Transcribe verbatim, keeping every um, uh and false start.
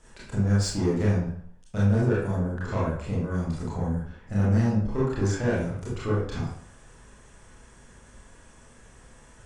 To the Nevsky again, another armored car came around the corner, and a man poked his head out the turret top.